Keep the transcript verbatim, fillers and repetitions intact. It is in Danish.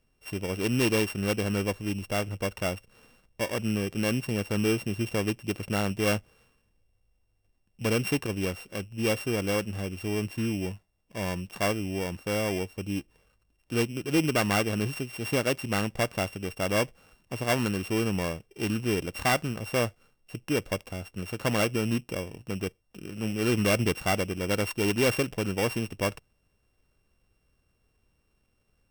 til vores emne i dag, som er det her med, hvorfor vi egentlig starter den her podcast. Og, og den, den anden ting, jeg tager med, som jeg synes, der er vigtigt at få snakket om, det er, hvordan sikrer vi os, at vi også sidder og laver den her episode om tyve uger, og om tredive uger, om fyrre uger, fordi det er ikke, det er ikke bare mig det her, men jeg synes, jeg ser rigtig mange podcasts, der bliver startet op, og så rammer man episode nummer elleve eller tretten, og så, så dør podcasten, og så kommer der ikke noget nyt, og man bliver, nogle, jeg ved ikke, om verden bliver træt af det, eller hvad der sker. Jeg bliver selv på den vores seneste podcast.